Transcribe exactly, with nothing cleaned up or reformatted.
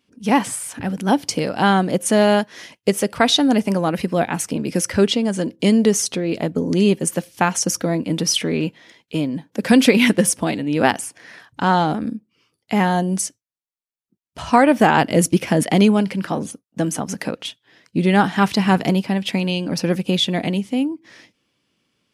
Yes, I would love to. Um, it's a it's a question that I think a lot of people are asking because coaching as an industry, I believe, is the fastest growing industry in the country at this point in the U S. Um, and part of that is because anyone can call themselves a coach. You do not have to have any kind of training or certification or anything